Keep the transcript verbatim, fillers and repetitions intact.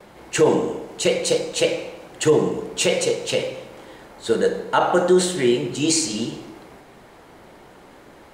chom, check, check, check, chom, check, check, check. So the upper two string G C